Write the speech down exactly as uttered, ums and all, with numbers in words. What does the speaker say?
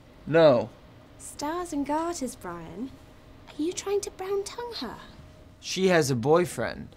No. Stars and garters, Brian. Are you trying to brown tongue her? She has a boyfriend.